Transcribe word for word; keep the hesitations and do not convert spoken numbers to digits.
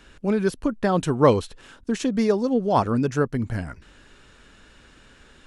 When it is put down to roast, there should be a little water in the dripping pan.